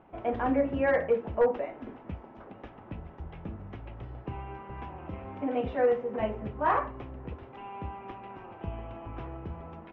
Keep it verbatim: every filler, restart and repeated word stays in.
and under here is open. I'm going to make sure this is nice and flat.